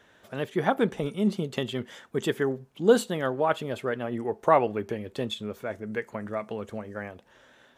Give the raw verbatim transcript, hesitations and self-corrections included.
And if you have been paying any attention, which if you're listening or watching us right now, you are probably paying attention to the fact that Bitcoin dropped below twenty grand.